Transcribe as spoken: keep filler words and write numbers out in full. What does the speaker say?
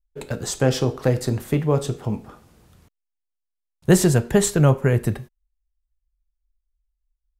at the special Clayton feedwater pump. This is a piston operated